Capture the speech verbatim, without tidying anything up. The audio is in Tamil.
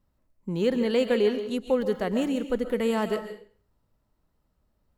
நீர்நிலைகளில் இப்பொழுது தண்ணீர் இருப்பது கிடையாது.